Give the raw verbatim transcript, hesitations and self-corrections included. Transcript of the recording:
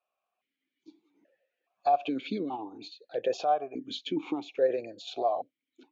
After a few hours, I decided it was too frustrating and slow,